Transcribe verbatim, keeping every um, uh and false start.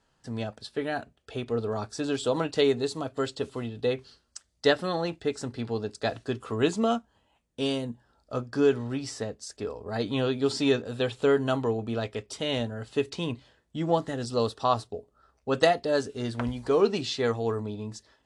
me up is figuring out paper, the rock, scissors. So I'm going to tell you, this is my first tip for you today. Definitely pick some people that's got good charisma and a good reset skill, right? You know, you'll see a, their third number will be like a ten or a fifteen. You want that as low as possible. What that does is when you go to these shareholder meetings,